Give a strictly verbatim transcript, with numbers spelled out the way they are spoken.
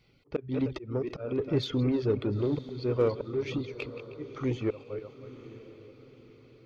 La stabilité mentale est soumise à de nombreuses erreurs logiques et plusieurs